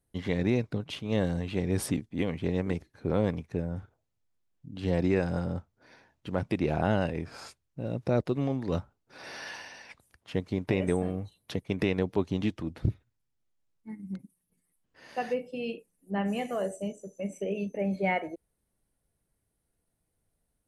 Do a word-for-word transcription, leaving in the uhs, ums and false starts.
Engenharia, então tinha engenharia civil, engenharia mecânica, engenharia de materiais. Tá, tá todo mundo lá. Tinha que entender um, Interessante. tinha que entender um pouquinho de tudo. Uhum. Saber que na minha adolescência eu pensei em ir para engenharia.